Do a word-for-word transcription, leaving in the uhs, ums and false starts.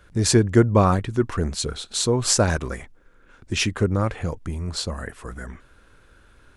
They said goodbye to the princess so sadly that she could not help being sorry for them.